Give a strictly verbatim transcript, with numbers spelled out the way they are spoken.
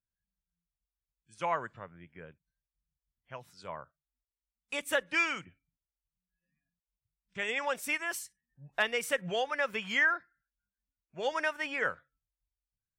Czar would probably be good. Health czar. It's a dude. Can anyone see this? And they said woman of the year? Woman of the year.